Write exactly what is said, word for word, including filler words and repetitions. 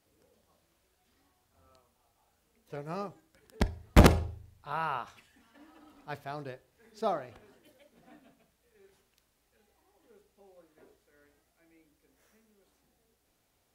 Don't know. Ah, I found it. Sorry.